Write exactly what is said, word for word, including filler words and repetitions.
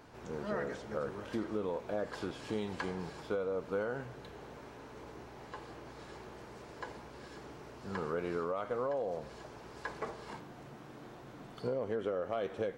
There's our, our cute little axis changing setup there. And we're ready to rock and roll. Well, here's our high-tech